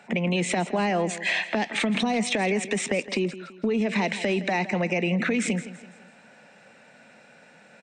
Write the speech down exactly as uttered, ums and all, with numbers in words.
happening in New South Wales. But from Play Australia's perspective, we have had feedback and we're getting increasing